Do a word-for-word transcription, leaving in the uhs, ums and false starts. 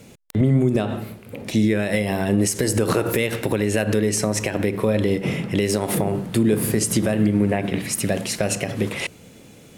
Mimouna, qui est un espèce de repère pour les adolescents Schaerbeekois et les, et les enfants, d'où le festival Mimouna, qui est le festival qui se passe à Schaerbeek.